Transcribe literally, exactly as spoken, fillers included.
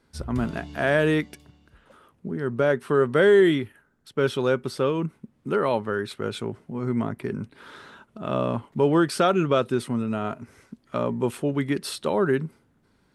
I'm an addict. We are back for a very special episode. They're all very special. Well, who am I kidding? Uh, but we're excited about this one tonight. Uh, before we get started,